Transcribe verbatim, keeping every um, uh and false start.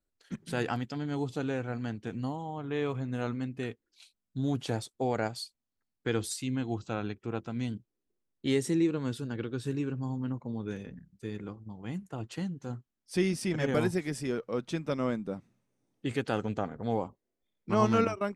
O sea, a mí también me gusta leer realmente. No leo generalmente muchas horas, pero sí me gusta la lectura también. Y ese libro me suena, creo que ese libro es más o menos como de, de los noventa ochenta Sí, sí, me creo. parece que sí, ochenta noventa. ¿Y qué tal? Contame, ¿cómo va? Más o No, no lo menos. arranqué